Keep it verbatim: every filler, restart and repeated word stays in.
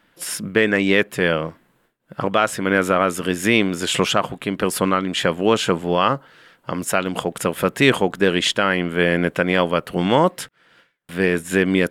בין היתר, ארבעה סימני אזהרה זריזים, זה שלושה חוקים פרסונליים שעברו השבוע, אמסלם חוק צרפתי, חוק דרעי שתיים ונתניהו והתרומות, וזה מייצר